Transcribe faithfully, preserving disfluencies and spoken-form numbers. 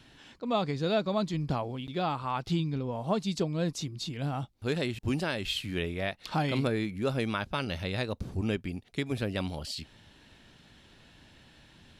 咁啊，其實咧講翻轉頭，而家係夏天嘅咯，開始種咧遲唔遲啦嚇？佢係本身係樹嚟嘅，咁佢如果佢買翻嚟係喺個盤裏邊，基本上任何時